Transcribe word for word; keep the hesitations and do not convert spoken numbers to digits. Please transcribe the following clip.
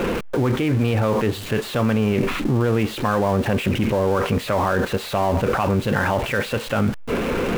what gave me hope is that so many really smart, well-intentioned people are working so hard to solve the problems in our healthcare system.